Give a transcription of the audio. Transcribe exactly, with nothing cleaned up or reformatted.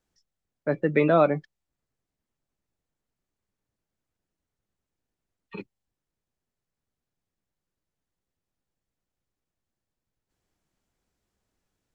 Vai ser bem da hora.